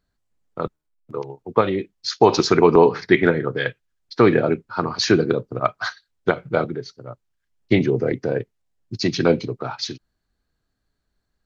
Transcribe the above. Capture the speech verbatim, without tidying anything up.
あの、他にスポーツそれほどできないので、一人で歩く、あの、走るだけだったら楽楽ですから、近所をだいたいいちにち何キロか走る。